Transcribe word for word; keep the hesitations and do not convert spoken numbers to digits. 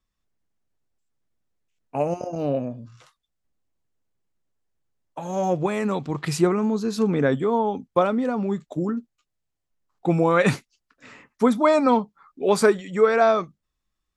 Oh, oh, bueno, porque si hablamos de eso, mira, yo, para mí era muy cool, como, eh, pues bueno, o sea, yo, yo era